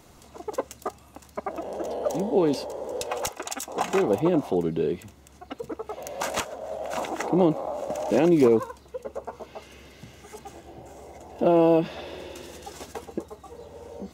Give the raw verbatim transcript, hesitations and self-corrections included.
You boys are a bit of a handful today. Come on, down you go. Uh,